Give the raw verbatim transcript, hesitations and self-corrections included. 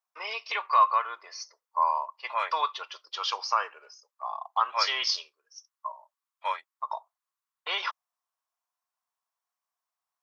免疫力上がるですとか、血糖値をちょっと上昇抑えるですとか、はい、アンチエイジングですとか、はい、なんか栄養